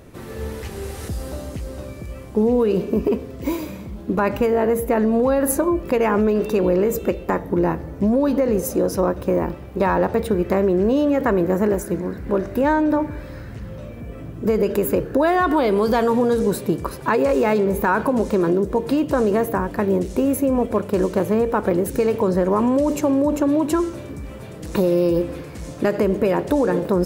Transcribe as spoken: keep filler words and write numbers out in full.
Uy, va a quedar este almuerzo, créanme que huele espectacular, muy delicioso va a quedar. Ya la pechuguita de mi niña también ya se la estoy volteando. Desde que se pueda podemos darnos unos gusticos. Ay, ay, ay, me estaba como quemando un poquito, amiga, estaba calientísimo, porque lo que hace de papel es que le conserva mucho, mucho, mucho eh, la temperatura. Entonces